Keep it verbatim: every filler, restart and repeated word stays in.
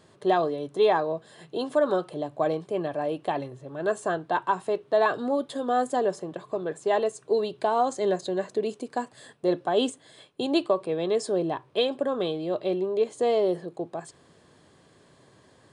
Claudia Itriago, informó que la cuarentena radical en Semana Santa afectará mucho más a los centros comerciales ubicados en las zonas turísticas del país. Indicó que Venezuela, en promedio, el índice de desocupación